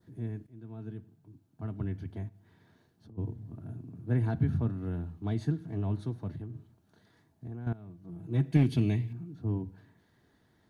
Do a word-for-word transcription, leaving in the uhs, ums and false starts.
இந்த மாதிரி படம் பண்ணிகிட்ருக்கேன். So very happy for my self and also for him. ஏன்னா நேற்று சொன்னேன். ஸோ